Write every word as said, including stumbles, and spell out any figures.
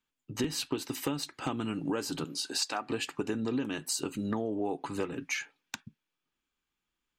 This was the first permanent residence established within the limits of Norwalk village.